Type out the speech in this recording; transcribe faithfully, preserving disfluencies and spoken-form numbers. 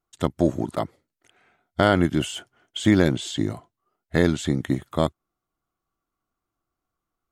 puhuta. Äänitys Silensio, Helsinki kaksi.